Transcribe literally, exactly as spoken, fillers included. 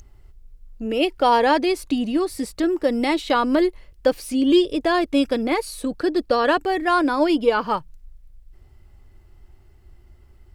में कारा दे stereo system कन्नै शामल तफसीली हिदायतें कन्नै सुखद तौरा पर र्हाना होई गेआ हा।